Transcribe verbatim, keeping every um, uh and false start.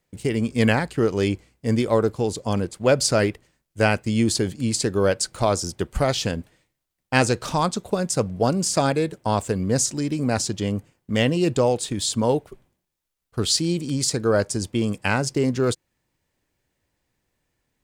indicating inaccurately in the articles on its website that the use of e-cigarettes causes depression. As a consequence of one-sided, often misleading messaging, many adults who smoke perceive e-cigarettes as being as dangerous